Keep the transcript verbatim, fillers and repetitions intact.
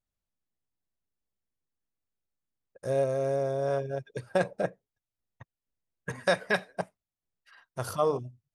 آه... أخلص.